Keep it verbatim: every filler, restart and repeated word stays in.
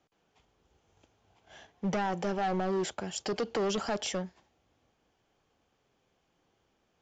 да давай малышка что то тоже хочу